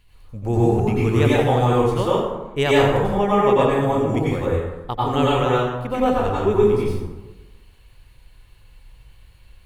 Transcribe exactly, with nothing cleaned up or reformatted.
বহু দীঘলীয়া সময়ৰ পিছত এয়া প্ৰথমবাৰৰ বাবে মই মোৰ বিষয়ে আপোনাৰ পৰা কিবা এটা ভালকৈ শুনিছোঁ।